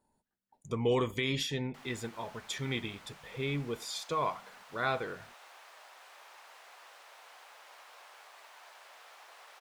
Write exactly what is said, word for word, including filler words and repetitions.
The motivation is an opportunity to pay with stock, rather.